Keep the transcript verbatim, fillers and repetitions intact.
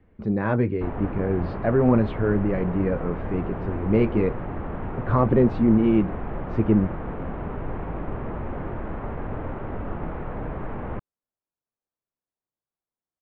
to navigate, because everyone has heard the idea of fake it till you make it. The confidence you need to can